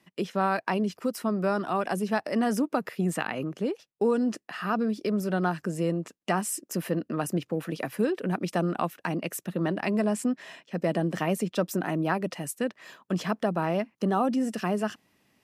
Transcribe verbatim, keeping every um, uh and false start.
Ich war eigentlich kurz vorm Burnout. Also ich war in einer super Krise eigentlich und habe mich eben so danach gesehnt, das zu finden, was mich beruflich erfüllt und habe mich dann auf ein Experiment eingelassen. Ich habe ja dann dreißig Jobs in einem Jahr getestet und ich habe dabei genau diese drei Sachen